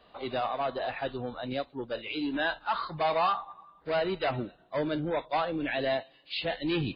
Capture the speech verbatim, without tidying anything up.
إذا أراد أحدهم أن يطلب العلم أخبر والده أو من هو قائم على شأنه